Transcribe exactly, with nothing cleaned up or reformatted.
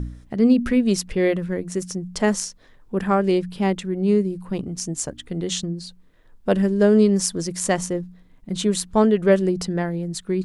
At any previous period of her existence, Tess would hardly have cared to renew the acquaintance in such conditions, but her loneliness was excessive, and she responded readily to Marian's greeting.